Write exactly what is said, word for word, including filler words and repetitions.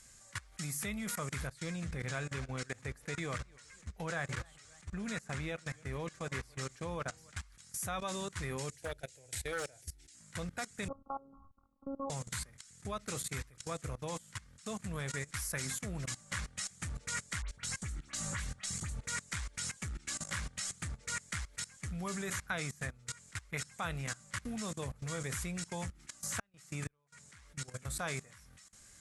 Diseño y fabricación integral de muebles de exterior. Horarios: lunes a viernes de ocho a dieciocho horas, sábado de ocho a catorce horas. Contacten once, cuatro siete cuatro dos, dos nueve seis uno. Muebles Eisen, España uno dos nueve cinco, San Isidro, Buenos Aires.